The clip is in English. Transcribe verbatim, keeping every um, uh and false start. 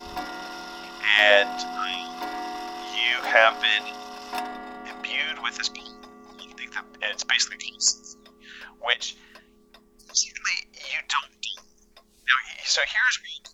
and you have been imbued with this power. And it's basically peace, which basically you don't do. Now, so here's